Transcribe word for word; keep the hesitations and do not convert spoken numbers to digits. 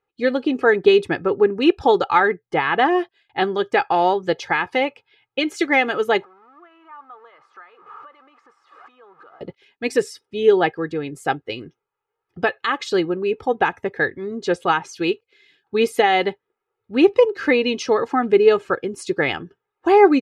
you're looking for engagement. But when we pulled our data and looked at all the traffic, Instagram, it was like way down the list, right? But it makes us feel good. It makes us feel like we're doing something. But actually, when we pulled back the curtain just last week, we said, we've been creating short form video for Instagram. Why are we